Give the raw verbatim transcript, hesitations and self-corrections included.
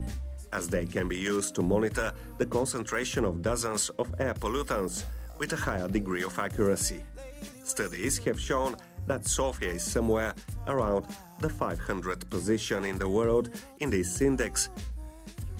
as they can be used to monitor the concentration of dozens of air pollutants with a higher degree of accuracy. Studies have shown that Sofia is somewhere around the five hundredth position in the world in this index,